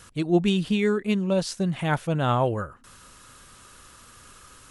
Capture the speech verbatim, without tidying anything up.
It will be here in less than half an hour.